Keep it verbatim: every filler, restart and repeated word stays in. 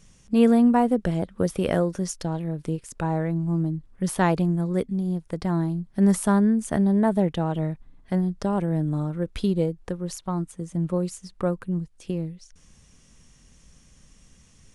Kneeling by the bed was the eldest daughter of the expiring woman, reciting the litany of the dying, and the sons and another daughter and a daughter-in-law repeated the responses in voices broken with tears.